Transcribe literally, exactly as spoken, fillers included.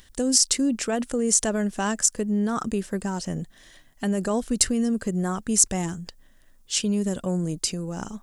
Those two dreadfully stubborn facts could not be forgotten, and the gulf between them could not be spanned. She knew that only too well.